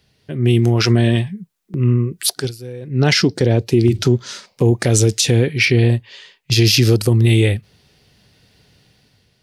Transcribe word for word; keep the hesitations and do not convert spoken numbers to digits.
my môžeme skrze našu kreativitu poukázať, že, že život vo mne je.